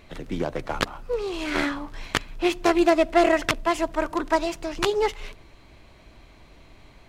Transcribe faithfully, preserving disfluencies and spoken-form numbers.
Perdida de cama. Miau. Esta vida de perros que paso por culpa de estos niños